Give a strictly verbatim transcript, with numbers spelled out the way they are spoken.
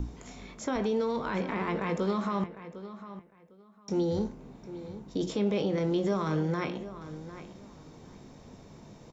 So I didn't know I I I don't know how I don't know how I don't know how me he came back in the middle of the night